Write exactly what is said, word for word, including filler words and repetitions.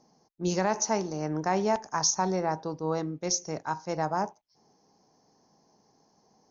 Migratzaileen gaiak azaleratu duen beste afera bat